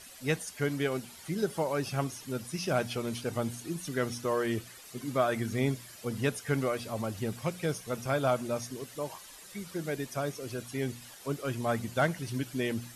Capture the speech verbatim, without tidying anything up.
jetzt können wir, und viele von euch haben es mit Sicherheit schon in Stefans Instagram-Story und überall gesehen, und jetzt können wir euch auch mal hier im Podcast dran teilhaben lassen und noch viel, viel mehr Details euch erzählen und euch mal gedanklich mitnehmen